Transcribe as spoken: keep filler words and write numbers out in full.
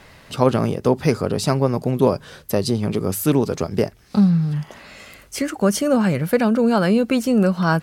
调整也都配合着相关的工作在进行这个思路的转变。嗯，其实国庆的话也是非常重要的，因为毕竟的话